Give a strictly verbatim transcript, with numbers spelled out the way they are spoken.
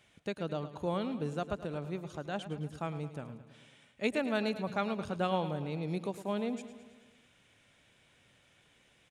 תק הדרכון בזאפה תל אביב החדש במתחם מיטאון. איתן ואני התמקמנו בחדר האומנים עם מיקרופונים